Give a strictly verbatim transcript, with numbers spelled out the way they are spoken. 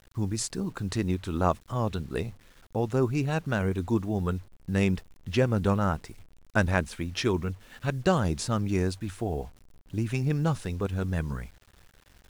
whom he still continued to love ardently, although he had married a good woman named Gemma Donati, and had three children, had died some years before, leaving him nothing but her memory.